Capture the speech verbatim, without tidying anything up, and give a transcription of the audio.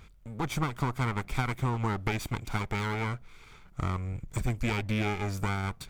what you might call kind of a catacomb or a basement type area. Um, I think the idea is that